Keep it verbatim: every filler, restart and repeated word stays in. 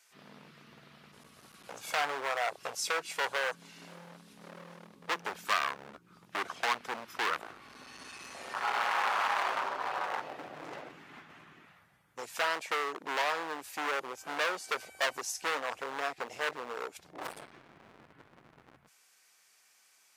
Finally went out and searched for her. What they found would haunt them forever. They found her lying in the field with most of, of the skin on her neck and head removed.